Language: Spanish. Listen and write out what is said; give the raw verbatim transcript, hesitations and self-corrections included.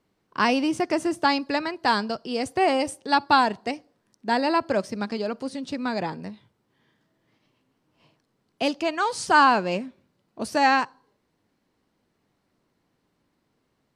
Ahí dice que se está implementando y esta es la parte, dale a la próxima que yo lo puse un chin más grande. El que no sabe, o sea,